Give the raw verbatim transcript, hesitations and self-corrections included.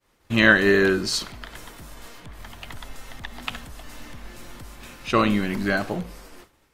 Here is showing you an example.